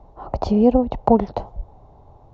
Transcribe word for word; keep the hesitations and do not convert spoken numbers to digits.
активировать пульт